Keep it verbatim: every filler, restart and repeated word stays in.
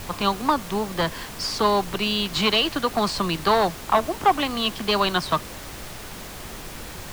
tem alguma dúvida sobre direito do consumidor, algum probleminha que deu aí na sua